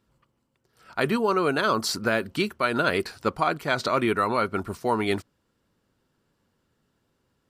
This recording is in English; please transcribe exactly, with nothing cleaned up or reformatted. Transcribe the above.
I do want to announce that Geek by Night, the podcast audio drama I've been performing in